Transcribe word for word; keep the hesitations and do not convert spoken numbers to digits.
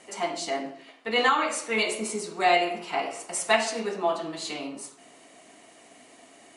attention, but in our experience this is rarely the case, especially with modern machines.